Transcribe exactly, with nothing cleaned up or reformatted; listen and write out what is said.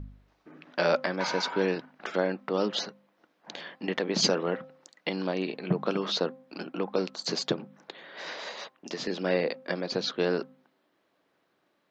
uh, M S S Q L twelve database server in my local host local system. This is my M S S Q L